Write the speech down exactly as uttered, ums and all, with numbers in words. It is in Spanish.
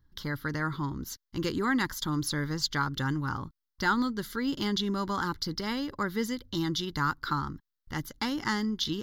care for their homes, and get your next home service job done well. Download the free Angie mobile app today or visit Angie dot com. That's A N G